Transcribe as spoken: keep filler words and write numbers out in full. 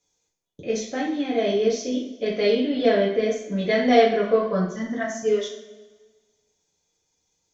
Espainiara ihesi eta hiru hilabetez Miranda Ebroko kontzentrazio-egoeran bizi izan zen.